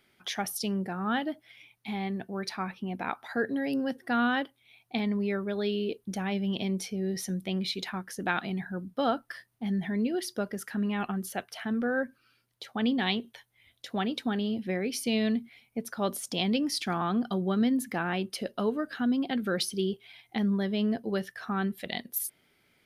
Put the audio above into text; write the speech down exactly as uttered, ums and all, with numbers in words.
trusting God, and we're talking about partnering with God. And we are really diving into some things she talks about in her book. And her newest book is coming out on September twenty-ninth, twenty twenty, very soon. It's called Standing Strong, A Woman's Guide to Overcoming Adversity and Living with Confidence.